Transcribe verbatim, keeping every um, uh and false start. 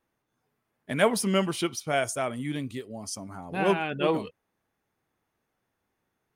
And there were some memberships passed out, and you didn't get one somehow. Nah, we'll, no. We'll